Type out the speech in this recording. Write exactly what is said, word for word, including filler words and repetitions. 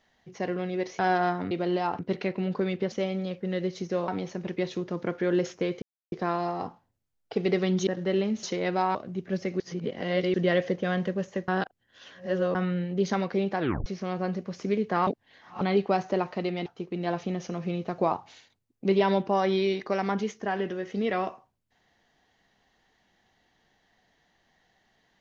iniziare l'università di belle arti, perché comunque mi piace e quindi ho deciso, mi è sempre piaciuto proprio l'estetica che vedevo in giro delle inceva, di proseguire e di studiare effettivamente queste cose. Um, diciamo che in Italia ci sono tante possibilità, una di queste è l'Accademia di Arti, quindi alla fine sono finita qua. Vediamo poi con la magistrale dove finirò.